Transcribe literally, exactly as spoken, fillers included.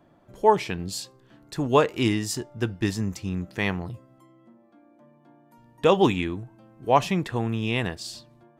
portions to what is the Byzantine family. W. Washingtonianus.